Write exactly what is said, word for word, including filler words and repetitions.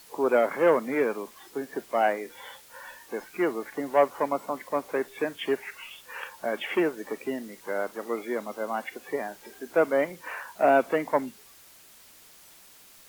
procura reunir os principais pesquisas que envolvem formação de conceitos científicos, uh, de física, química, biologia, matemática e ciências. E também uh, tem como